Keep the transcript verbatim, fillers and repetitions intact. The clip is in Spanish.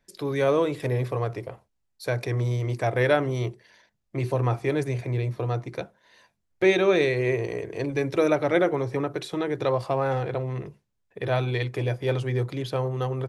estudiado ingeniería informática. O sea que mi, mi carrera, mi, mi formación es de ingeniería informática. Pero eh, en- dentro de la carrera conocí a una persona que trabajaba, era un, era el, el que le hacía los videoclips a un, a un